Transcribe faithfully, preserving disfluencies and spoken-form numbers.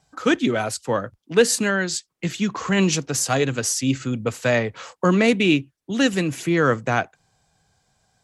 could you ask for? Listeners, if you cringe at the sight of a seafood buffet, or maybe live in fear of that